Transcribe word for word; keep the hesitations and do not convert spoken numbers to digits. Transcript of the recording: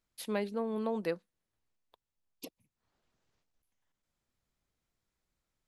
mas não, não deu.